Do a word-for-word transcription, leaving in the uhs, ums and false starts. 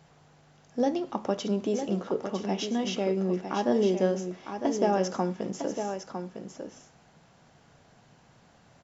Learning opportunities Learning include opportunities professional include sharing with professional other leaders with other as well as conferences. As well as conferences.